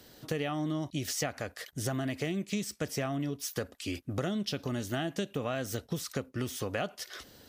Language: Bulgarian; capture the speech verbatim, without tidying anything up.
материално и всякак. За манекенки специални отстъпки. Брънч, ако не знаете, това е закуска плюс обяд.